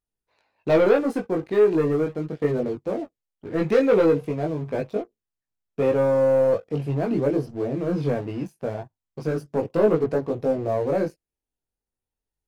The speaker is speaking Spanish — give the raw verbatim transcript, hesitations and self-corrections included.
La verdad no sé por qué le llevé tanto hate al autor. Entiendo lo del final un cacho, pero el final igual es bueno, es realista. O sea, es por todo lo que te han contado en la obra, es